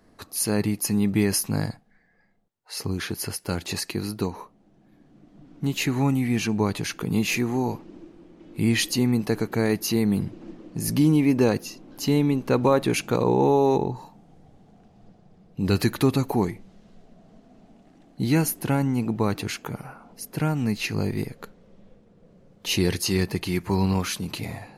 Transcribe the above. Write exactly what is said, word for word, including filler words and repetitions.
«Царица небесная!» — слышится старческий вздох. «Ничего не вижу, батюшка, ничего. Ишь, темень-то какая темень! Сги не видать! Темень-то, батюшка, ох!» «Да ты кто такой?» «Я странник, батюшка, странный человек». «Черти этакие полуношники,